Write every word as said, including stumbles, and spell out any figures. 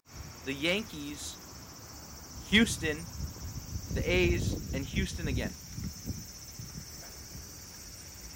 the Yankees, Houston, the A's, and Houston again.